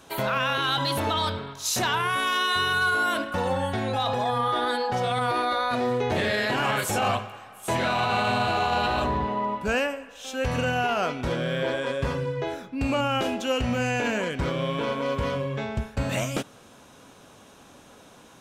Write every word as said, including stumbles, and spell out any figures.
Pesce grande, mangia almeno